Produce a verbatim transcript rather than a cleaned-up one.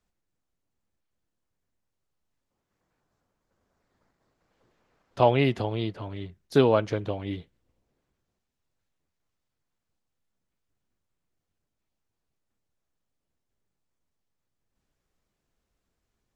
同意，同意，同意，这我完全同意。